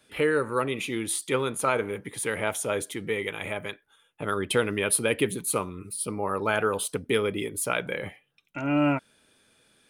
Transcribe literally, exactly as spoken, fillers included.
pair of running shoes still inside of it because they're half size too big, and I haven't haven't returned them yet. So that gives it some some more lateral stability inside there. Uh,